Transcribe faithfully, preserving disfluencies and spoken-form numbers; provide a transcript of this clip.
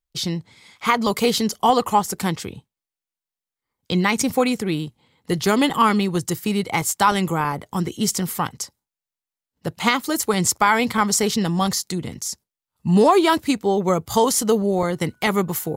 had locations all across the country. In nineteen forty-three, the German army was defeated at Stalingrad on the Eastern Front. The pamphlets were inspiring conversation amongst students. More young people were opposed to the war than ever before.